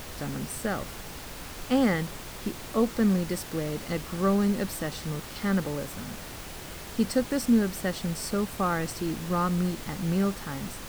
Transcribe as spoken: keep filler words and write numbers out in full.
on himself, and he openly displayed a growing obsession with cannibalism. He took this new obsession so far as to eat raw meat at mealtimes,